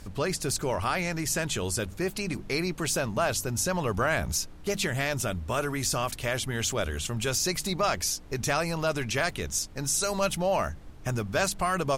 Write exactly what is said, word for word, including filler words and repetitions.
the place to score high-end essentials at fifty to eighty percent less than similar brands. Get your hands on buttery soft cashmere sweaters from just sixty bucks, Italian leather jackets, and so much more. And the best part about